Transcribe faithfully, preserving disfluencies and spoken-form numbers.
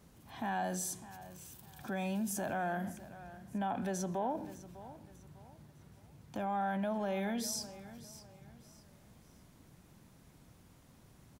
has grains that are not visible. There are no layers.